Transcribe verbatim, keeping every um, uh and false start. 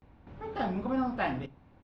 ไม่แต่งมันก็ไม่ต้องแต่งดิ